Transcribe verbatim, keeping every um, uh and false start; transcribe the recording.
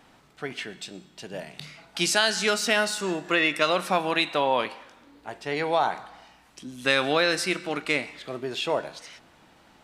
preacher today. Quizás yo sea su predicador favorito hoy. I tell you why. Le voy a decir por qué. It's going to be the shortest.